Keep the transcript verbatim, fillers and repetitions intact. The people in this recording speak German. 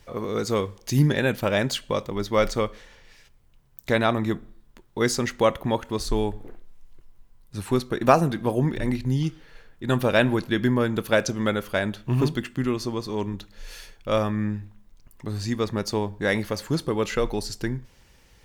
also Team eh nicht, Vereinssport, aber es war halt so, keine Ahnung, ich habe alles an Sport gemacht, was so, also Fußball, ich weiß nicht, warum ich eigentlich nie in einem Verein wollte. Ich habe immer in der Freizeit mit meinen Freunden mhm. Fußball gespielt oder sowas und ähm, was weiß ich, was man halt so, ja eigentlich was Fußball war schon ein großes Ding.